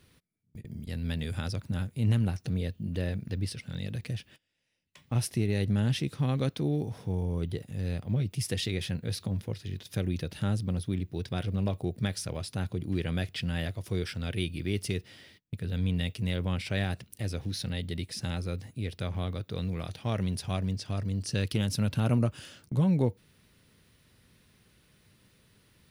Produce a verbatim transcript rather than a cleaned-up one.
ilyen menőházaknál. Én nem láttam ilyet, de, de biztos nagyon érdekes. Azt írja egy másik hallgató, hogy a mai tisztességesen összkomfortosított felújított házban az Újlipót városban a lakók megszavazták, hogy újra megcsinálják a folyosón a régi vécét, miközben mindenkinél van saját. Ez a huszonegyedik század, írta a hallgató a nulla hat harminc harminc harminc kilencvenöt háromra. Gangok